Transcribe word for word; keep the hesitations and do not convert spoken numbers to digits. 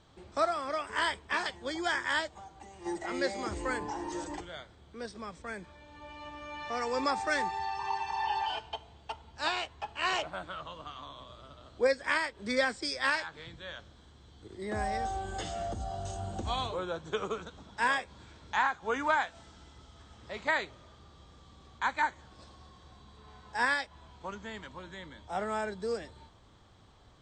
Hold on, hold on. Act, act. Where you at, act? I miss my friend. Yeah, do that. I miss my friend. Hold on, where's my friend? Act, act. hold on, hold on. Where's act? Do y'all see act? Act ain't there. You not here? Oh. Where's that dude? Act. Act, where you at? A K. Act, act. Act. Put his name in, put his name in. I don't know how to do it.